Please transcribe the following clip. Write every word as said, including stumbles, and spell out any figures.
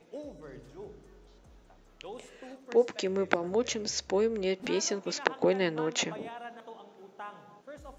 Попки мы помучим, спой мне песенку спокойной ночи.